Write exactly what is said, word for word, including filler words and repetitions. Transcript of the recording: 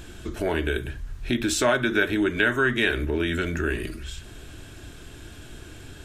Disappointed, he decided that he would never again believe in dreams.